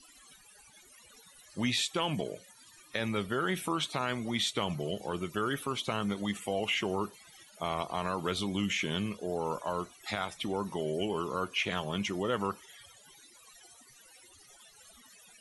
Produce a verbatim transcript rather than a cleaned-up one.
We stumble. And the very first time we stumble, or the very first time that we fall short uh, on our resolution or our path to our goal or our challenge or whatever,